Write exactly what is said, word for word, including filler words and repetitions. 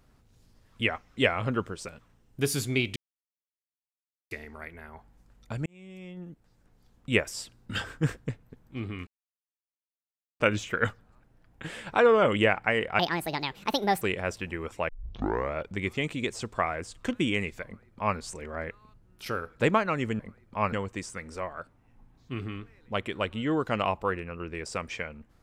Yeah, yeah, one hundred percent. This is me doing game right now. I mean, yes. Mm-hmm. That is true. I don't know. Yeah, I, I, I honestly don't know. I think mostly it has to do with, like, uh, the Githyanki gets surprised. Could be anything, honestly, right? Sure. They might not even know what these things are. Mm-hmm. Like, it, like you were kind of operating under the assumption